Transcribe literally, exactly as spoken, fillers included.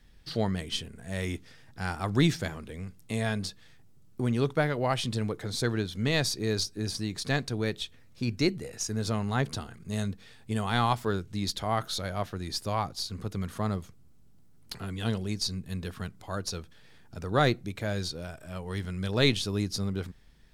formation, a uh, a refounding. And when you look back at Washington, what conservatives miss is is the extent to which he did this in his own lifetime. And, you know, I offer these talks, I offer these thoughts and put them in front of um, young elites in, in different parts of uh, the right because, uh, or even middle-aged elites in the different